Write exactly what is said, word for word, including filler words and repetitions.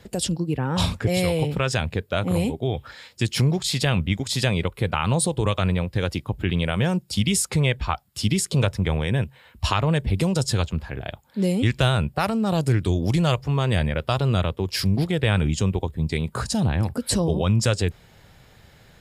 그러니까 중국이랑. 어, 그렇죠. 네. 커플하지 않겠다 그런 네. 거고 이제 중국 시장, 미국 시장 이렇게 나눠서 돌아가는 형태가 디커플링이라면 디리스킹의 바, 디리스킹 같은 경우에는 발언의 배경 자체가 좀 달라요. 네. 일단 다른 나라들도 우리나라뿐만이 아니라 다른 나라도 중국에 대한 의존도가 굉장히 크잖아요. 그렇죠. 뭐 원자재